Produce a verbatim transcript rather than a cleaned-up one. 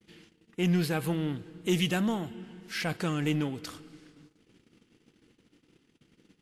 Et nous avons évidemment chacun les nôtres.